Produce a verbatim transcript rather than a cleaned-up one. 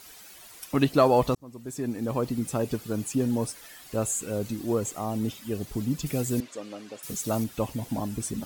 Und ich glaube auch, dass man so ein bisschen in der heutigen Zeit differenzieren muss, dass äh, die U S A nicht ihre Politiker sind, sondern dass das Land doch nochmal ein bisschen